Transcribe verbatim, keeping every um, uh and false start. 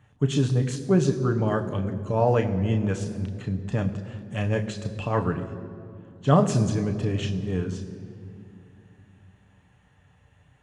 which is an exquisite remark on the galling meanness and contempt annexed to poverty. Johnson's imitation is,